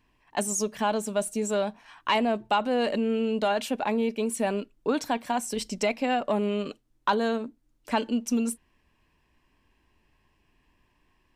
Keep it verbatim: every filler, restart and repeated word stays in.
Also so gerade so, was diese eine Bubble in Deutschrap angeht, ging es ja ultra krass durch die Decke und alle kannten zumindest